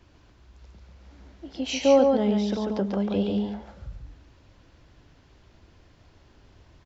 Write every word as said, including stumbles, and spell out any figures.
еще одна из рода болейн